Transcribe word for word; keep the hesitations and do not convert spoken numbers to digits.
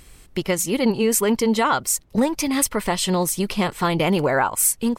Because you didn't use LinkedIn Jobs. LinkedIn has professionals you can't find anywhere else, including